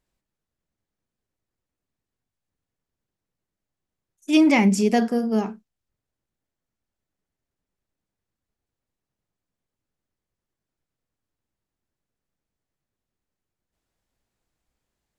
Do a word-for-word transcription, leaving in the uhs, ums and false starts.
金斩吉的哥哥。